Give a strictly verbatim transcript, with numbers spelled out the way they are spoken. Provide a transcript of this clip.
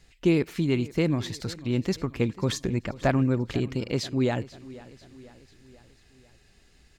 que fidelicemos estos clientes porque el coste de captar un nuevo cliente es muy alto.